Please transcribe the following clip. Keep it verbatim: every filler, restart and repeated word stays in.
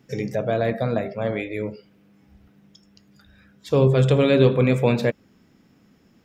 click the bell icon, like my video. So first of all guys, open your phone setting.